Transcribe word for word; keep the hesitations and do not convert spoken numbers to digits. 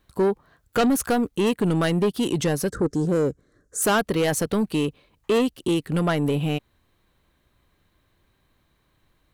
کو کم از کم ایک نمائندے کی اجازت ہوتی ہے۔ سات ریاستوں کے ایک ایک نمائندے ہیں۔